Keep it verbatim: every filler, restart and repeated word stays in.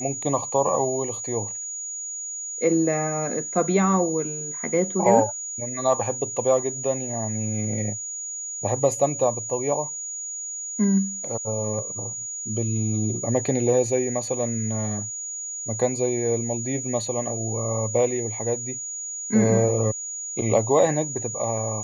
ممكن اختار اول اختيار. ال- الطبيعة والحاجات وكده. اه، لان انا بحب الطبيعة جدا يعني. بحب استمتع بالطبيعة. مم. آه، بالاماكن اللي هي زي مثلا آه، مكان زي المالديف مثلا او آه، بالي والحاجات دي. مم. آه، الاجواء هناك بتبقى